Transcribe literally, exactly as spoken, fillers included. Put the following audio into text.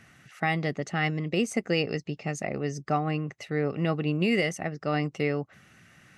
friend at the time, and basically it was because I was going through nobody knew this, I was going through